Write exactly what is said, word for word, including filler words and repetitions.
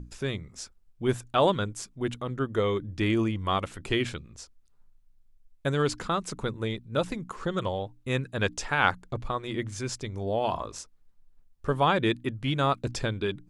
things, with elements which undergo daily modifications. And there is consequently nothing criminal in an attack upon the existing laws, provided it be not attended